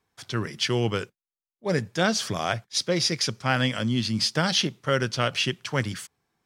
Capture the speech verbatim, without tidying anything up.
to reach orbit. When it does fly, SpaceX are planning on using Starship prototype ship twenty-four